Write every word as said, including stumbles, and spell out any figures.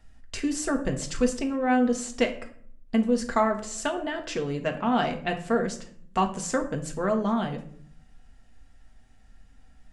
two serpents twisting around a stick, and was carved so naturally that I, at first, thought the serpents were alive.